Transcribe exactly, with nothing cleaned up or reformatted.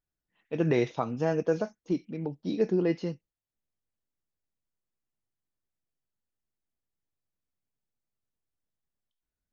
Người ta để phẳng ra, người ta rắc thịt với mộc nhĩ các thứ lên trên.